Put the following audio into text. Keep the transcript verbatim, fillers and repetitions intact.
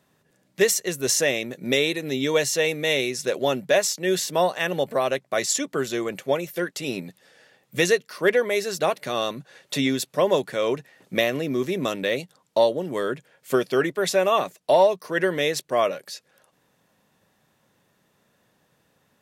This is the same Made in the U S A maze that won Best New Small Animal Product by SuperZoo in twenty thirteen. Visit critter mazes dot com to use promo code ManlyMovieMonday, all one word, for thirty percent off all Critter Maze products.